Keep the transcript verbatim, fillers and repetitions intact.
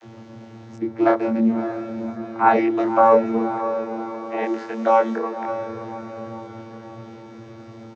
Ciclab Avenue, Ivanhoe Road, and Hendon Road.